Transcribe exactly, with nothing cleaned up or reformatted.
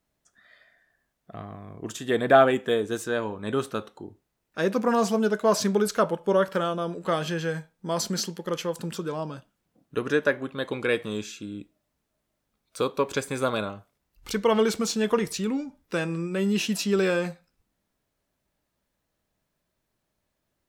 A určitě nedávejte ze svého nedostatku. A je to pro nás hlavně taková symbolická podpora, která nám ukáže, že má smysl pokračovat v tom, co děláme. Dobře, tak buďme konkrétnější. Co to přesně znamená? Připravili jsme si několik cílů. Ten nejnižší cíl je